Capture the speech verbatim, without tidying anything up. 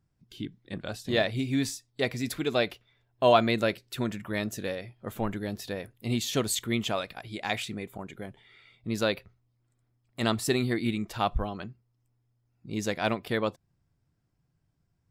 keep investing. Yeah, he, he was, yeah, because he tweeted like, oh, I made like two hundred grand today or four hundred grand today. And he showed a screenshot like he actually made four hundred grand. And he's like, and I'm sitting here eating top ramen. And he's like, I don't care about